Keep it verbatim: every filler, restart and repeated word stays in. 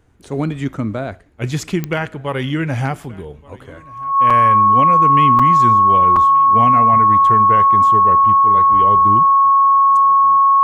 So when did you come back? I just came back about a year and a half ago. Okay. And one of the main reasons was, one, I want to return back and serve our people like we all do.